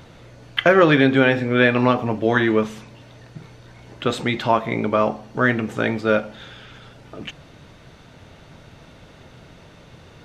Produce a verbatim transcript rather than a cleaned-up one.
I really didn't do anything today, and I'm not going to bore you with just me talking about random things that